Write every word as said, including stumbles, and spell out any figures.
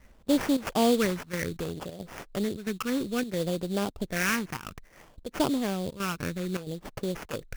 This is always very dangerous, and it was a great wonder they did not put their eyes out, but somehow or other they managed to escape.